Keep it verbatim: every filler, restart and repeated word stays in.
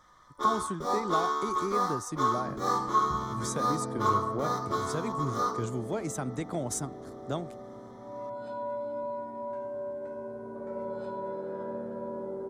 consulter leur E-Id cellulaire. Vous savez ce que je vois, et vous savez que, vous, que je vous vois et ça me déconcentre. Donc,